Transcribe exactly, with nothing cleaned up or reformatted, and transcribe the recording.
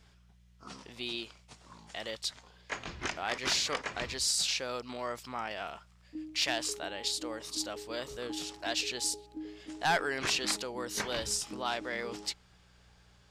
V edit. I just show I just showed more of my uh, chest that I store stuff with. There's that's just that room's just a worthless library with